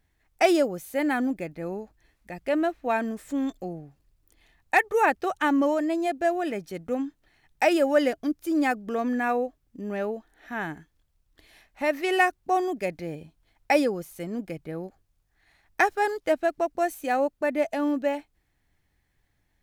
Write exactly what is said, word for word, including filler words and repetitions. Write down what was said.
eye wòsena nu geɖewo gake meƒoa nu fũu o. Eɖoa to amewo nenye be wole dze ɖom eye wole ŋutinya gblɔm na wo nɔewo hã. Xevi la kpɔ nu geɖe eye wòse nu geɖewo. Eƒe nuteƒekpɔkpɔ siawo kpe ɖe eŋu be